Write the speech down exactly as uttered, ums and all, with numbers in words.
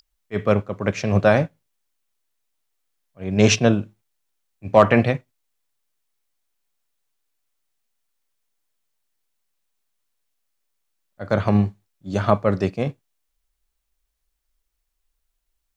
Paper का production होता है और ये नेशनल इम्पॉर्टेंट है। अगर हम यहाँ पर देखें